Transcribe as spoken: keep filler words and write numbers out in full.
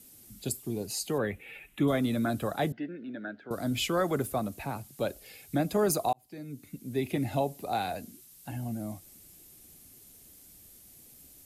just through that story. Do I need a mentor? I didn't need a mentor. I'm sure I would have found a path, but mentors often, they can help, uh, I don't know,